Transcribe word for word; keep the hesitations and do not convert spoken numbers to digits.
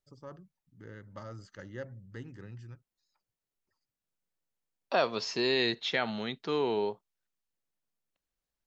sabe? É, básica. E é bem grande, né? É, você tinha muito.